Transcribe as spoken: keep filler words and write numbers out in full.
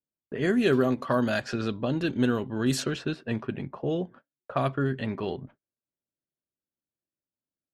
The area around Carmacks has abundant mineral resources including coal, copper and gold.